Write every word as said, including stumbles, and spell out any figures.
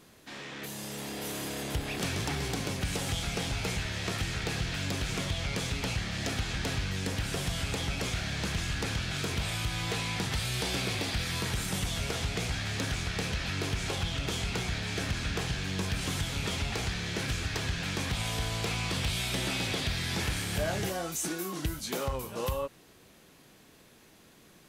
する情報